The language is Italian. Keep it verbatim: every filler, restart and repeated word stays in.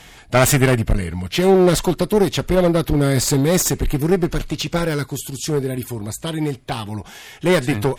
dalla sede Rai di Palermo. C'è un ascoltatore che ci ha appena mandato una sms perché vorrebbe partecipare alla costruzione della riforma, stare nel tavolo. Lei ha sì. detto